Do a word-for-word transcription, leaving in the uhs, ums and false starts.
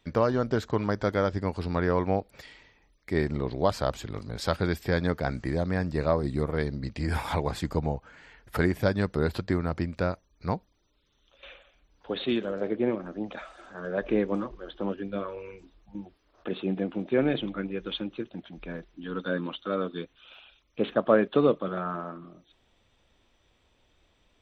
Comentaba yo antes con Maite Alcaraz y con José María Olmo que en los WhatsApps, en los mensajes de este año, cantidad me han llegado y yo he reemitido algo así como feliz año, pero esto tiene una pinta, ¿no? Pues sí, la verdad que tiene buena pinta. La verdad que, bueno, estamos viendo a un, un presidente en funciones, un candidato Sánchez, en fin, que yo creo que ha demostrado que, que es capaz de todo para